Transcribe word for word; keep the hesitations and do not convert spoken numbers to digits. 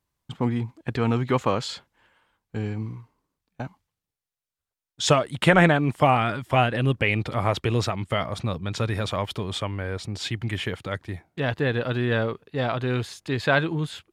i, at det var noget, vi gjorde for os. Øhm, ja. Så I kender hinanden fra, fra et andet band og har spillet sammen før og sådan noget, men så er det her så opstået som uh, sådan Siebengeschäft-agtigt? Ja, det er det, og det er jo, ja, og det er jo det er særligt